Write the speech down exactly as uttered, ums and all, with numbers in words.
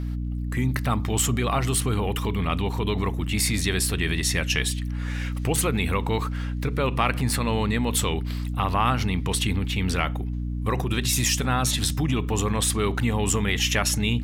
King tam pôsobil až do svojho odchodu na dôchodok v roku devätnásťstodeväťdesiatšesť. V posledných rokoch trpel Parkinsonovou nemocou a vážnym postihnutím zraku. V roku dvetisícštrnásť vzbudil pozornosť svojou knihou Zomrieť šťastný,